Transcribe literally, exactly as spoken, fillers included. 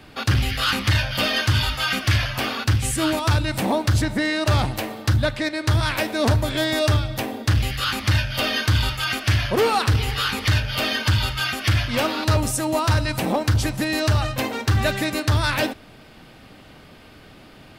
سوالفهم كثيرة لكن ما عندهم غيرة. روح يلا وسوالفهم كثيرة لكن ما عندهم